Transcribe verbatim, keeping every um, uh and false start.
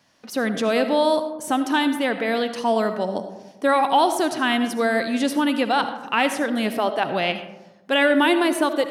are enjoyable. Sometimes they are barely tolerable. There are also times where you just want to give up. I certainly have felt that way. But I remind myself that